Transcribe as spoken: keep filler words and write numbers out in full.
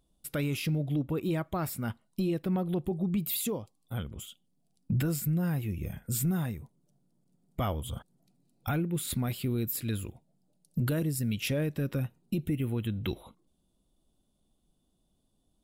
Настоящему глупо и опасно, и это могло погубить все, Альбус. Да знаю я, знаю. Пауза. Альбус смахивает слезу. Гарри замечает это и переводит дух.